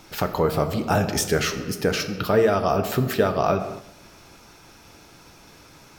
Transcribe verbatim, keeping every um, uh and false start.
Verkäufer, wie alt ist der Schuh? Ist der Schuh drei Jahre alt, fünf Jahre alt?